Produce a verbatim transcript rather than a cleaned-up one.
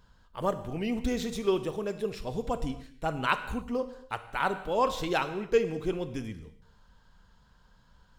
আমার বমি উঠে এসেছিল যখন একজন সহপাঠী তার নাক খুঁটল আর তারপর সেই আঙুলটাই মুখের মধ্যে দিল।